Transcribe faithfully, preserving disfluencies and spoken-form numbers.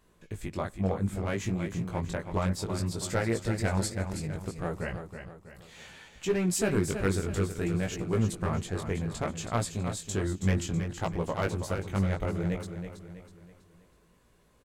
If you'd like more information, you can contact Blind Citizens Australia. Details at the end of the program. Janine Sadhu, the president of the National Women's Branch, has been in touch, asking us to mention a couple of items that are coming up over the next